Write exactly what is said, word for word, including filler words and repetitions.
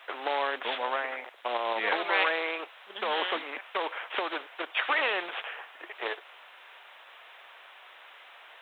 and Lawrence. Boomerang. Uh, yeah. Boomerang. Mm-hmm. So, so, you, so, so the, the trends... It,